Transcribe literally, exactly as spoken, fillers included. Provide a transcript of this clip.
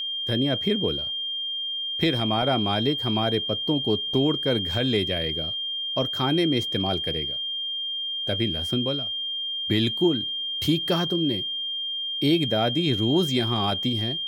دھنیا پھر بولا، پھر ہمارا مالک ہمارے پتوں کو توڑ کر گھر لے جائے گا اور کھانے میں استعمال کرے گا۔ تبھی لہسن بولا، بالکل ٹھیک کہا تم نے، ایک دادی روز یہاں آتی ہیں